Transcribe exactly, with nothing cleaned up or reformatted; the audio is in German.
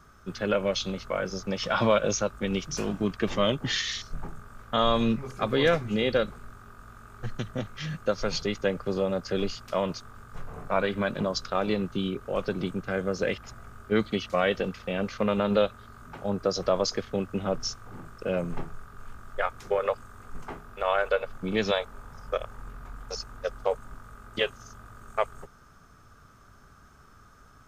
Ein Teller waschen, ich weiß es nicht, aber es hat mir nicht so gut gefallen. Ich Ähm, muss dir aber ja, vorstellen, nee, da, da verstehe ich deinen Cousin natürlich. Und gerade, ich meine, in Australien, die Orte liegen teilweise echt wirklich weit entfernt voneinander. Und dass er da was gefunden hat, ähm, ja, wo er noch nahe an deiner Familie sein kann, das, äh, das ist ja top. Jetzt